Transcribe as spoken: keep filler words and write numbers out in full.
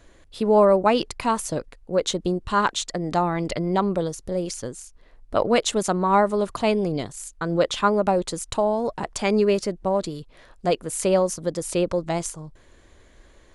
He wore a white cassock which had been patched and darned in numberless places, but which was a marvel of cleanliness, and which hung about his tall, attenuated body like the sails of a disabled vessel.